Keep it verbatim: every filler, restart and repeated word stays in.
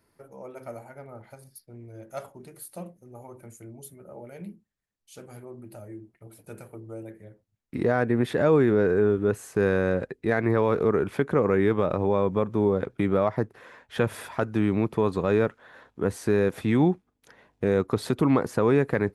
اقول لك على حاجه، انا حاسس ان اخو ديكستر اللي هو كان في الموسم الاولاني شبه الواد بتاع يو، لو انت تاخد بالك يعني. يعني مش قوي ب- بس آه، يعني هو قر- الفكرة قريبة. هو برضو بيبقى واحد شاف حد بيموت وهو صغير. بس آه، فيو آه، قصته المأساوية كانت